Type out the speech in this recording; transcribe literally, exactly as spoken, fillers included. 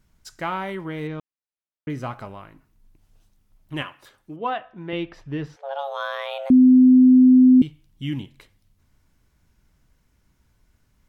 Skyrail Rizaka line. Now, what makes this little line unique?